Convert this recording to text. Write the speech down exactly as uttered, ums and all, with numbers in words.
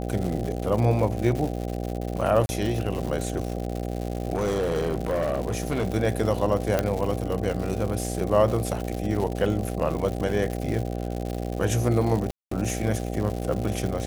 ممكن طالما هم في جيبه ما يعرفش يعيش غير لما يصرفه. وبشوف ان الدنيا كده غلط يعني، وغلط اللي هو بيعملوه ده، بس بقعد انصح كتير واتكلم في معلومات مالية كتير، بشوف ان هم مبيتقبلوش، في ناس كتير ما بتتقبلش النصيحة.